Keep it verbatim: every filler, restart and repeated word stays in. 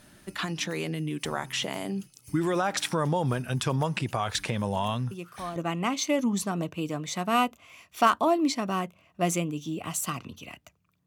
the country in a new direction. We relaxed for a moment until monkeypox came along. یک کار و نشر روزنامه پیدا می شود، فعال می شود و زندگی از سر می گیرد.